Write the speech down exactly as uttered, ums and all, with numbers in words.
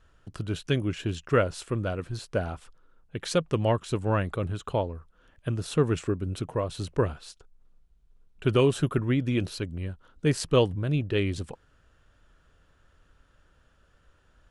to distinguish his dress from that of his staff, except the marks of rank on his collar and the service ribbons across his breast. To those who could read the insignia, they spelled many days of